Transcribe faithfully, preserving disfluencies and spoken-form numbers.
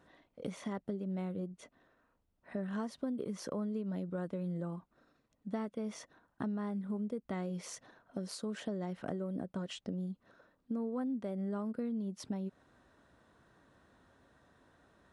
is happily married. Her husband is only my brother-in-law. That is, a man whom the ties of social life alone attach to me. No one then longer needs my